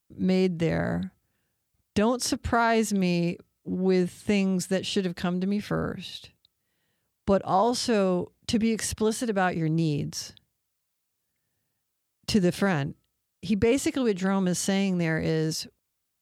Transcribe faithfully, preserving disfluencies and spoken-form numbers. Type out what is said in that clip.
made there, don't surprise me with things that should have come to me first, but also to be explicit about your needs to the friend. He basically, what Jerome is saying there is,